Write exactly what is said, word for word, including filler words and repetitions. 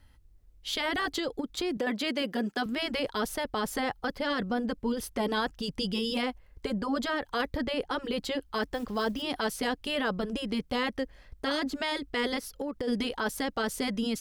शैह्‌रा च उच्चे दर्जे दे गंतव्यें दे आस्सै पास्सै हथ्यारबंद पुलस तैनात कीती गेई ऐ ते दो ज्हार अट्ठ दे हमले च आतंकवादियें आसेआ घेराबंदी दे तैह्‌त ताजमैह्‌ल पैलेस होटल दे आस्सै पास्सै दियें